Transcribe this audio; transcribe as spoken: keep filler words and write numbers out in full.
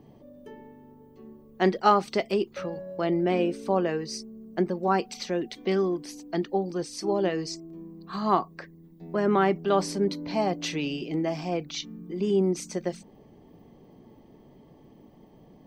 And after April, when May follows, and the whitethroat builds, and all the swallows, hark, where my blossomed pear-tree in the hedge leans to the